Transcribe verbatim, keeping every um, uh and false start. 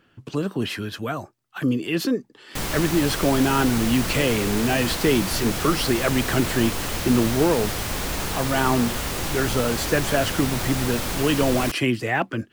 a political issue as well. I mean, isn't everything that's going on in the U K and the United States and virtually every country in the world around, there's a steadfast group of people that really don't want change to happen.